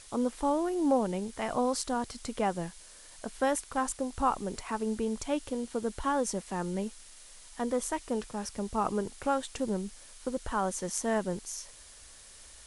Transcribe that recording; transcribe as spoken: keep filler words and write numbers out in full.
On the following morning they all started together, a first-class compartment having been taken for the Palliser family, and a second-class compartment close to them for the Palliser servants.